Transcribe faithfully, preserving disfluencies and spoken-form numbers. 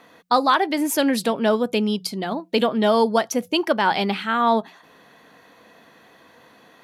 A lot of business owners don't know what they need to know. They don't know what to think about and how